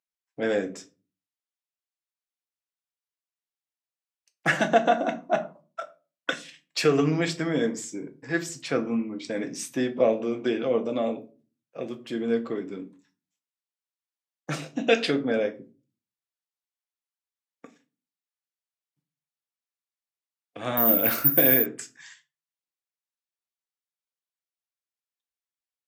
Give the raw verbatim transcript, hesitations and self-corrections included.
Evet. Çalınmış değil mi hepsi? Hepsi çalınmış. Yani isteyip aldığın değil, oradan al, alıp cebine koydun. Çok merak ettim. Ha, evet.